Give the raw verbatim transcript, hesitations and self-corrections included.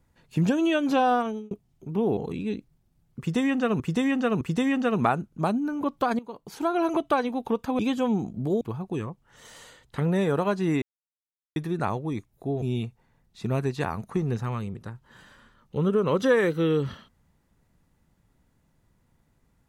김정인 위원장도 이게 비대위원장은 비대위원장은 비대위원장은 맞, 맞는 것도 아니고 수락을 한 것도 아니고 그렇다고 이게 좀 뭐도 하고요. 당내에 여러 가지 들이 나오고 있고 이 진화되지 않고 있는 상황입니다. 오늘은 어제 그